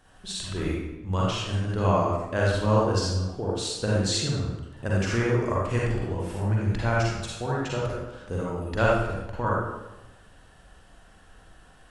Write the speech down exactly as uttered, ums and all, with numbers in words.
to be much in a dog as well as in a horse that is human, and the trio are capable of forming attachments for each other that only death can part.